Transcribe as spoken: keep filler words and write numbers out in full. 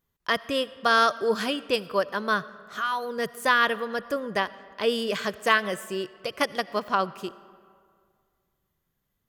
ꯑꯇꯦꯛꯄ ꯎꯍꯩ ꯇꯦꯡꯀꯣꯠ ꯑꯃ ꯍꯥꯎꯅ ꯆꯥꯔꯕ ꯃꯇꯨꯡꯗ ꯑꯩ ꯍꯛꯆꯥꯡ ꯑꯁꯤ ꯇꯦꯛꯈꯠꯂꯛꯄ ꯐꯥꯎꯈꯤ ꯫